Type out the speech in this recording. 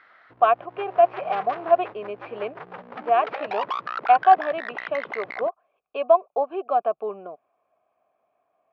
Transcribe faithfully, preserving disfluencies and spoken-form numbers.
পাঠকের কাছে এমনভাবে এনেছিলেন যা ছিল একাধারে বিশ্বাসযোগ্য এবং অভিজ্ঞতাপূর্ণ।